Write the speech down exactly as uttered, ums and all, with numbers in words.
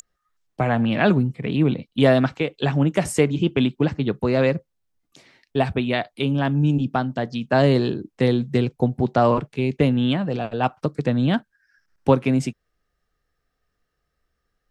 para mí era algo increíble. Y además que las únicas series y películas que yo podía ver, las veía en la mini pantallita del, del, del computador que tenía, de la laptop que tenía, porque ni siquiera